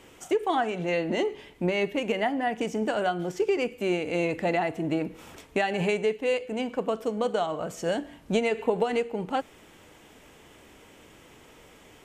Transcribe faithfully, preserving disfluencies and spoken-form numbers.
İstif faillerinin M H P Genel Merkezi'nde aranması gerektiği e, kanaatindeyim. Yani H D P'nin kapatılma davası, yine Kobane Kumpas